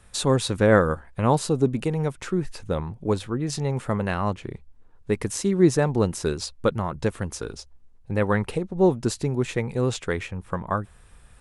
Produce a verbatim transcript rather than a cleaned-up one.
source of error, and also the beginning of truth to them, was reasoning from analogy. They could see resemblances, but not differences, and they were incapable of distinguishing illustration from argument.